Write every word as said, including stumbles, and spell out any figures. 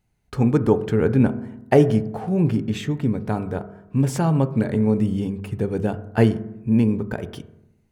ꯊꯣꯡꯕ ꯗꯣꯛꯇꯔ ꯑꯗꯨꯅ ꯑꯩꯒꯤ ꯈꯣꯡꯒꯤ ꯏꯁꯨꯒꯤ ꯃꯇꯥꯡꯗ ꯃꯁꯥꯃꯛꯅ ꯑꯩꯉꯣꯟꯗ ꯌꯦꯡꯈꯤꯗꯕꯗ ꯑꯩ ꯅꯤꯡꯕ ꯀꯥꯏꯈꯤ꯫